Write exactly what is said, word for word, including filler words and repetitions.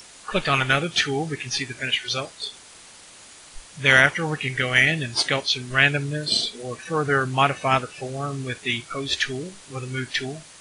Click on another tool, we can see the finished results. Thereafter, we can go in and sculpt some randomness or further modify the form with the Pose tool or the Move tool.